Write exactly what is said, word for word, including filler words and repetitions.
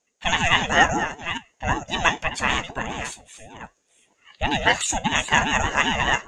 Kalau iman percaya kepada Yesus, dan Yesus adalah